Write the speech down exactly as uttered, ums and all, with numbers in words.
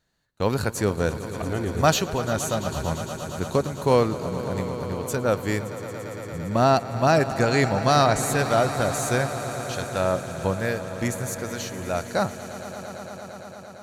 קרוב לחצי עובד. משהו פה נעשה נכון. וקודם כל, אני, אני רוצה להבין מה, מה האתגרים, או מה העשה ואל תעשה, שאתה בונה ביזנס כזה שהוא להקה.